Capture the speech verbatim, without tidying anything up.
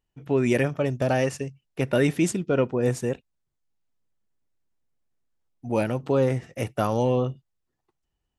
pudiera enfrentar a ese, que está difícil, pero puede ser. Bueno, pues estamos